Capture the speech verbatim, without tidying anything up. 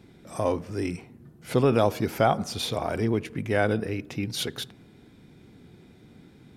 of the Philadelphia Fountain Society, which began in eighteen sixty.